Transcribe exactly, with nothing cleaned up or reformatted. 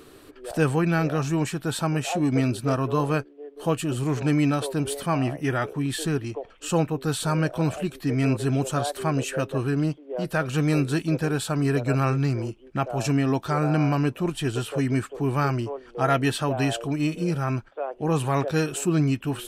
W tę wojnę angażują się te same siły międzynarodowe, choć z różnymi następstwami w Iraku i Syrii. Są to te same konflikty między mocarstwami światowymi i także między interesami regionalnymi. Na poziomie lokalnym mamy Turcję ze swoimi wpływami, Arabię Saudyjską i Iran oraz walkę sunnitów z